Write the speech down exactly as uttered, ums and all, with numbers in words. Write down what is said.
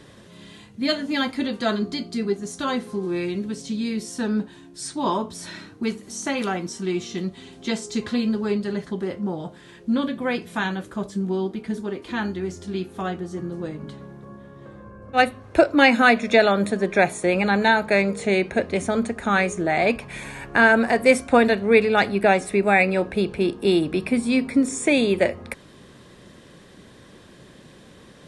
The other thing I could have done and did do with the stifle wound was to use some swabs with saline solution just to clean the wound a little bit more. Not a great fan of cotton wool because what it can do is to leave fibres in the wound. I've put my hydrogel onto the dressing and I'm now going to put this onto Kai's leg. Um, at this point I'd really like you guys to be wearing your P P E because you can see that